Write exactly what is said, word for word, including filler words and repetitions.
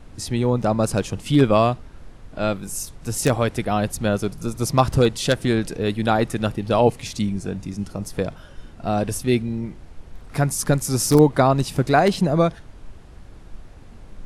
Millionen damals halt schon viel war. Äh, das, das ist ja heute gar nichts mehr. Also das, das macht heute Sheffield äh, United, nachdem sie aufgestiegen sind, diesen Transfer. Äh, deswegen kannst, kannst du das so gar nicht vergleichen, aber